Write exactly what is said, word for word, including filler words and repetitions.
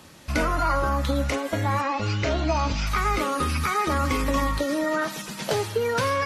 keep us apart, baby. I know, I know, I'm not giving you up. If you